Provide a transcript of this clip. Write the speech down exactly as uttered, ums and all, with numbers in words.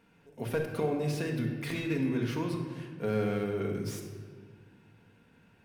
En fait, quand on essaye de créer des nouvelles choses, euh,